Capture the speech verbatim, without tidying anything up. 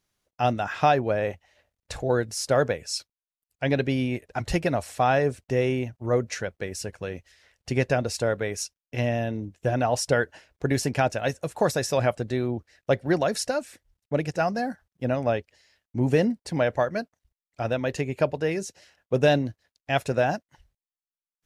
on the highway towards Starbase. I'm going to be, I'm taking a five day road trip basically to get down to Starbase. And then I'll start producing content. I, of course, I still have to do like real life stuff when I get down there, you know, like move in to my apartment. Uh, that might take a couple days. But then after that,